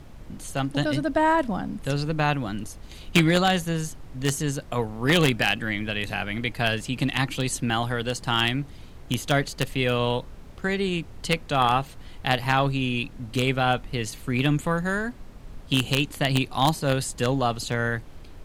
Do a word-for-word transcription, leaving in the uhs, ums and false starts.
something. But those it, are the bad ones. Those are the bad ones. He realizes this is a really bad dream that he's having because he can actually smell her this time. He starts to feel pretty ticked off at how he gave up his freedom for her. He hates that he also still loves her.